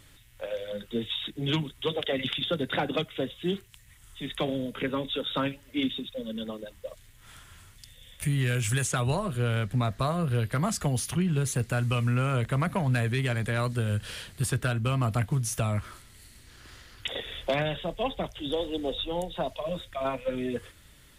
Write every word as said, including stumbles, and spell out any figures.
Euh, de, nous, nous autres, on qualifie ça de trad rock festif. C'est ce qu'on présente sur scène et c'est ce qu'on amène en album. Puis, euh, je voulais savoir, euh, pour ma part, euh, comment se construit là, cet album-là? Comment qu'on navigue à l'intérieur de, de cet album en tant qu'auditeur? Euh, ça passe par plusieurs émotions. Ça passe par... Euh,